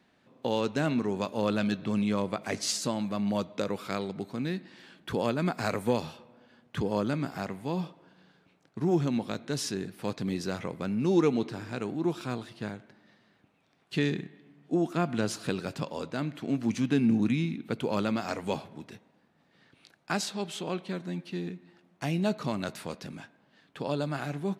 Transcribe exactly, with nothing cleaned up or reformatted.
آدم رو و عالم دنیا و اجسام و ماده رو خلق بکنه، تو عالم ارواح تو عالم ارواح روح مقدس فاطمه زهرا و نور مطهر او رو خلق کرد که او قبل از خلقت آدم تو اون وجود نوری و تو عالم ارواح بوده. اصحاب سوال کردن که اینا کانت فاطمه، تو عالم ارواح